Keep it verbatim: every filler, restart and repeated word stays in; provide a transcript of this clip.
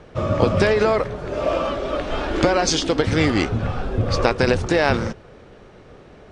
Ο Τέιλορ πέρασε στο παιχνίδι στα τελευταία